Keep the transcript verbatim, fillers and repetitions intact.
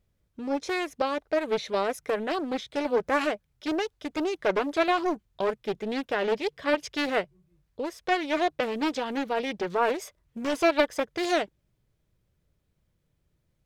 मुझे इस बात पर विश्वास करना मुश्किल होता है कि मैं कितने कदम चला हूँ और कितनी कैलोरी खर्च की है। उस पर यह पहने जाने वाली डिवाइस नज़र रख सकती है।